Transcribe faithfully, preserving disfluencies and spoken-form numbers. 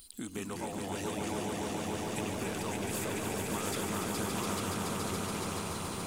U bent nog allemaal heel jong en u bent allemaal veel.